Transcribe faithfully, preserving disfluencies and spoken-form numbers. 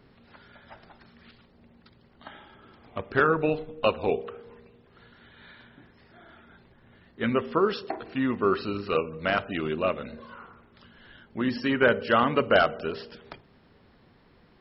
A parable of hope. In the first few verses of Matthew eleven, we see that John the Baptist